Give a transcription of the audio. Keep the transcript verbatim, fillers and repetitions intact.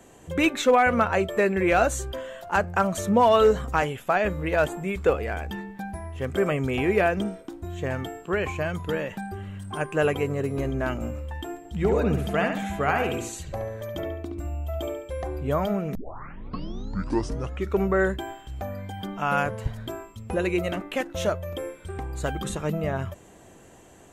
Big shawarma ay ten reals at ang small ay five reals dito. Yan. Syempre may mayo yan. Syempre, syempre. At lalagyan niya rin yan ng yun, french fries. Yun. Because the cucumber. At lalagyan niya ng ketchup. Sabi ko sa kanya,